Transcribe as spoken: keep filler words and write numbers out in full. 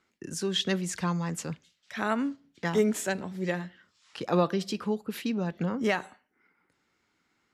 So schnell, wie es kam, meinst du? Kam, ja. Ging es dann auch wieder. Okay, aber richtig hochgefiebert, ne? Ja.